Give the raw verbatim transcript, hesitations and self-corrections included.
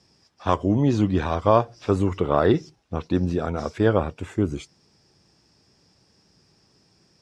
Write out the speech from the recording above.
Harumi Sugihara versucht Rei, nachdem sie eine Affäre hatte, für sich.